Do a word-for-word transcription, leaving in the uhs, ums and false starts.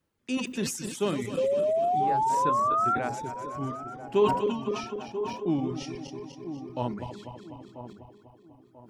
intercessões e ação de graça por todos os homens.